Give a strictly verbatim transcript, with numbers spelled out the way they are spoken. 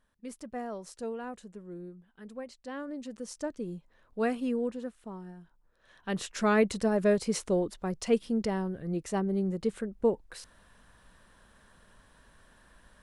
Mister Bell stole out of the room and went down into the study, where he ordered a fire, and tried to divert his thoughts by taking down and examining the different books.